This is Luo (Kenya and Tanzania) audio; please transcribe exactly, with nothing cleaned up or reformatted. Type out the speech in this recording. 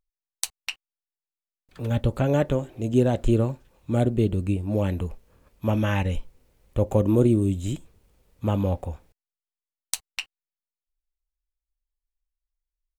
Ng'ato ka ng'ato nigi ratiro mar bedo gi mwandu ma mare, to kod moriwo ji mamoko.